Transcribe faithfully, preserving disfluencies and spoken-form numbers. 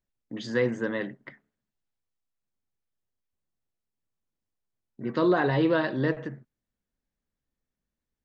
مش زي الزمالك. بيطلع لعيبه لا